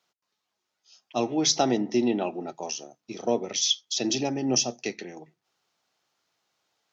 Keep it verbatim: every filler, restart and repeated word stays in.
Algú està mentint en alguna cosa i Roberts senzillament no sap què creure.